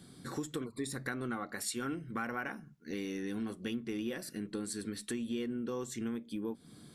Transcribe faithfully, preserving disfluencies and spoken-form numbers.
Justo me estoy sacando una vacación bárbara eh, de unos veinte días, entonces me estoy yendo, si no me equivoco.